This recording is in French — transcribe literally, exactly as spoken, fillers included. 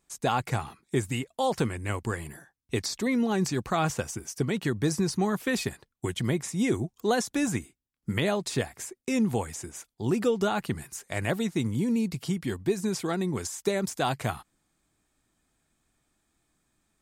dot com is the ultimate no-brainer. It streamlines your processes to make your business more efficient, which makes you less busy. Mail checks, invoices, legal documents, and everything you need to keep your business running with Stamps dot com.